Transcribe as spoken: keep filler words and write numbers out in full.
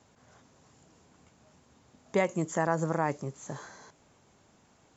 пятница развратница